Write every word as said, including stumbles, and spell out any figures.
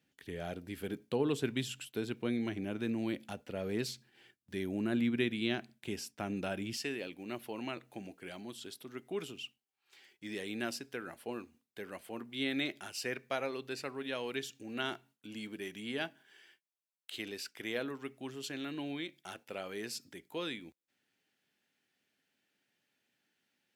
crear todos los servicios que ustedes se pueden imaginar de nube a través de una librería que estandarice de alguna forma cómo creamos estos recursos. Y de ahí nace Terraform. Terraform viene a ser para los desarrolladores una librería que les crea los recursos en la nube a través de código.